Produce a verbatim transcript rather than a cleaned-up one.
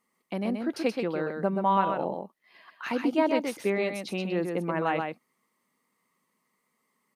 and in, and in particular, particular, the model, I began, I began to experience changes in my life